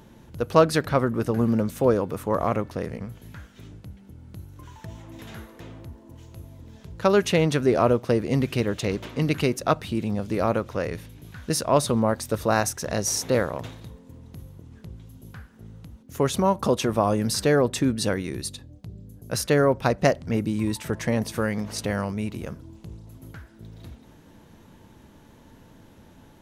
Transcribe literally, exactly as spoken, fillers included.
The plugs are covered with aluminum foil before autoclaving. Color change of the autoclave indicator tape indicates upheating of the autoclave. This also marks the flasks as sterile. For small culture volumes, sterile tubes are used. A sterile pipette may be used for transferring sterile medium.